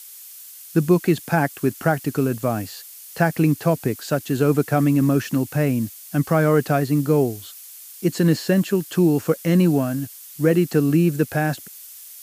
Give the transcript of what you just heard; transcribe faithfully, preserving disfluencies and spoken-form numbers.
The book is packed with practical advice, tackling topics such as overcoming emotional pain and prioritizing goals. It's an essential tool for anyone ready to leave the past